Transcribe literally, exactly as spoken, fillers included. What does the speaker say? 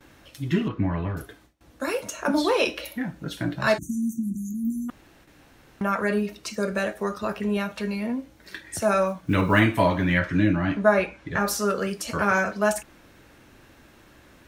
You do look more alert. Right? I'm that's, awake. Yeah, that's fantastic. I'm not ready to go to bed at four o'clock in the afternoon. So no brain fog in the afternoon, right? Right. Yeah. Absolutely. Uh, less